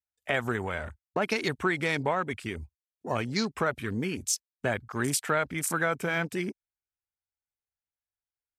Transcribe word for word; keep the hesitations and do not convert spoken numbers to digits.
everywhere. Like at your pregame barbecue. While you prep your meats, that grease trap you forgot to empty